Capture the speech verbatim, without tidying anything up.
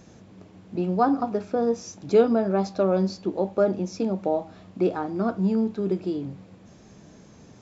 Being one of the first German restaurants to open in Singapore they are not new to the game